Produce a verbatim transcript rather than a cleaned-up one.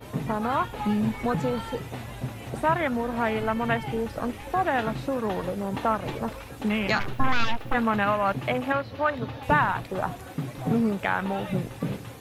sanoa, mm. mutta siis sarjamurhaajilla monesti just on todella surullinen tarina. Niin. Ja semmoinen olo, että ei he olisi voinut päätyä mihinkään muuhun